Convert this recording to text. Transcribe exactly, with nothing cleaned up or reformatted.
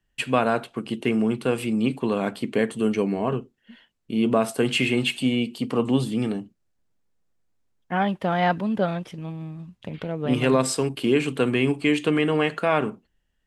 barato porque tem muita vinícola aqui perto de onde eu moro e bastante gente que, que produz vinho, né? Ah, então é abundante, não tem Em problema, né? relação ao queijo também, o queijo também não é caro.